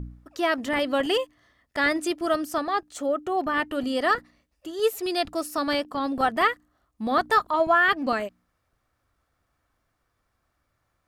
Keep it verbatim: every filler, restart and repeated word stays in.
Cab ड्राइभरले काञ्चीपुरमसम्म छोटो बाटो लिएर तिस मिनेटको समय कम गर्दा म त अवाक भएँ।